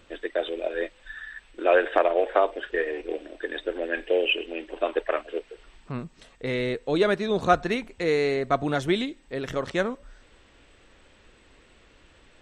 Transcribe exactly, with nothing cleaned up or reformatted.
en este caso la de la del Zaragoza, pues que, bueno, que en estos momentos es muy importante para nosotros. Mm. Eh, hoy ha metido un hat-trick eh, Papunashvili, el georgiano.